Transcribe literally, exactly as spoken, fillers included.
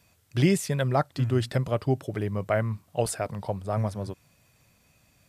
Bläschen im Lack, die mhm. durch Temperaturprobleme beim Aushärten kommen, sagen wir es mal so.